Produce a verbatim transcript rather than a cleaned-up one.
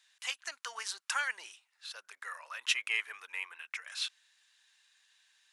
Take them to his attorney, said the girl, and she gave him the name and address.